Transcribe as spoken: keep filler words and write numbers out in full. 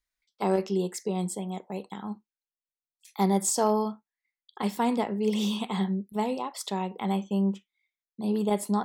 directly experiencing it right now. And it's so, I find that really um, very abstract, and I think maybe that's not